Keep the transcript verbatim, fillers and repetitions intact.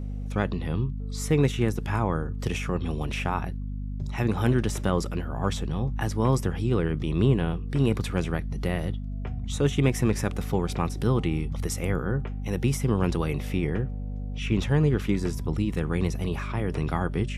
threaten him, saying that she has the power to destroy him in one shot, having hundreds of spells under her arsenal, as well as their healer, being Mina, being able to resurrect the dead. So she makes him accept the full responsibility of this error, and the Beast Tamer runs away in fear. She internally refuses to believe that Rain is any higher than garbage,